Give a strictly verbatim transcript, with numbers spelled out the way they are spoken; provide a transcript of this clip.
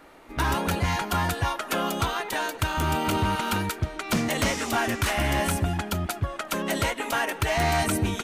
I will never love no other God. Eledumare bless me. Eledumare bless me.